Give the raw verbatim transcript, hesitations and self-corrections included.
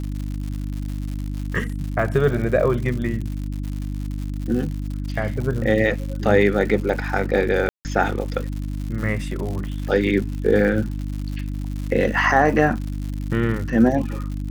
اعتبر ان ده اول جيم ليه. مم. اعتبر ان إيه طيب هجيب لك حاجة سهلة. طيب ماشي قول. طيب إيه إيه حاجة. مم. تمام